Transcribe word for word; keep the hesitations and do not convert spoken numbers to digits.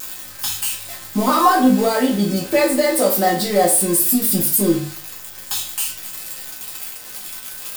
Muhammadu Buhari be the president of Nigeria since twenty fifteen.